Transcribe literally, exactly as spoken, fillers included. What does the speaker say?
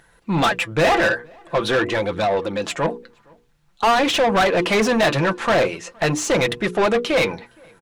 Much better, observed young Avello the minstrel. I shall write a canzonet in her praise, and sing it before the king.